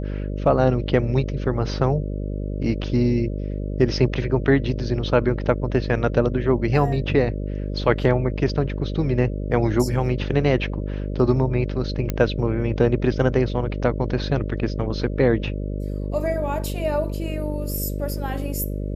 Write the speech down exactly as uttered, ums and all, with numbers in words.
falaram que é muita informação e que eles sempre ficam perdidos e não sabem o que está acontecendo na tela do jogo. E realmente é. Só que é uma questão de costume, né? É um jogo realmente frenético. Todo momento você tem que estar se movimentando e prestando atenção no que está acontecendo, porque senão você perde. Overwatch é o que os personagens